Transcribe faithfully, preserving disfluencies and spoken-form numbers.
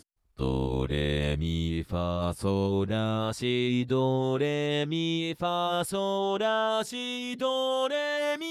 ドレミファソラシドレミファソラシドレミ